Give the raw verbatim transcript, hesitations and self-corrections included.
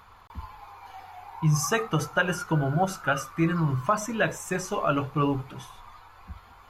Insectos tales como moscas tienen un fácil acceso a los productos.